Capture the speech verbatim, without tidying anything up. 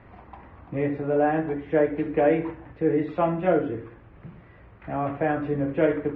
near to the land which Jacob gave to his son Joseph. Now a fountain of Jacob